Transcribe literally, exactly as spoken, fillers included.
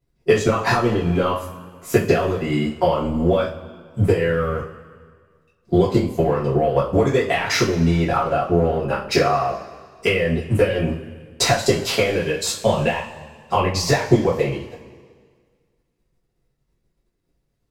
it's not having enough fidelity on what they're looking for in the role. Like, what do they actually need out of that role and that job? And then testing candidates on that, on exactly what they need.